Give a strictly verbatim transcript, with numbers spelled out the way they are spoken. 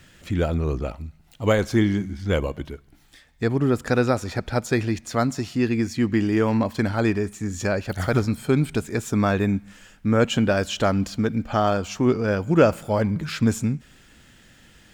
viele andere Sachen. Aber erzähl selber bitte. Ja, wo du das gerade sagst, ich habe tatsächlich zwanzigjähriges Jubiläum auf den Harley Days dieses Jahr. Ich habe zweitausendfünf das erste Mal den Merchandise-Stand mit ein paar Schul- äh, Ruderfreunden geschmissen.